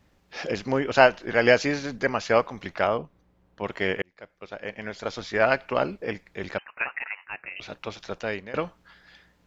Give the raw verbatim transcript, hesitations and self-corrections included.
Es muy, o sea, en realidad sí es demasiado complicado porque el cap- o sea, en en nuestra sociedad actual el, el capital, o sea, todo se trata de dinero